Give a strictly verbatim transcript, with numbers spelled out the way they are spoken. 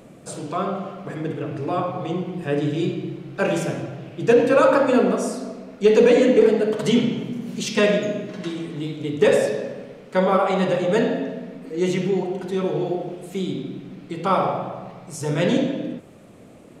السلطان محمد بن عبد الله من هذه الرسالة. إذا انطلاقا من النص يتبين بأن تقديم إشكالي للدرس كما رأينا دائما يجب تقديره في إطار زمني